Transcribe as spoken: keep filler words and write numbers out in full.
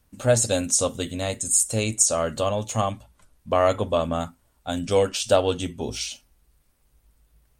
Presidents of the United States are Donald Trump, Barack Obama, and George W. Bush.